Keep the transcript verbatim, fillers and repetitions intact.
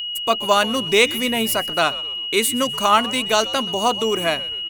ਪਕਵਾਨ ਨੂੰ ਦੇਖ ਵੀ ਨਹੀਂ ਸਕਦਾ। ਇਸ ਨੂੰ ਖਾਣ ਦੀ ਗੱਲ ਤਾਂ ਬਹੁਤ ਦੂਰ ਹੈ।